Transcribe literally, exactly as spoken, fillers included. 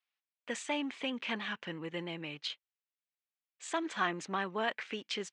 The same thing can happen with an image. Sometimes my work features